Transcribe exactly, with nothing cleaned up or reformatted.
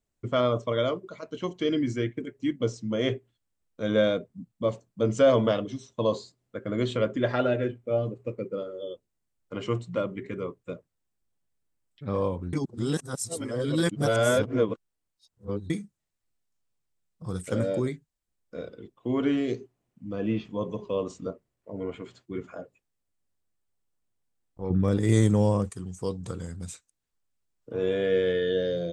فعلا اتفرج عليها. ممكن حتى شفت انمي زي كده كتير، بس ما ايه، لا، بف- بنساهم يعني، بشوف خلاص. لكن لو جيت شغلت لي حلقه كده شفتها بفتكر ده، انا شفت ده قبل كده وبتاع. اه للأسف من للأسف. الافلام كوري أو الأفلام آه الكوري. آه الكوري ماليش برضه خالص، لا. عمري ما شفت كوري في حياتي. أمال إيه نوعك المفضل يعني مثلا؟ آه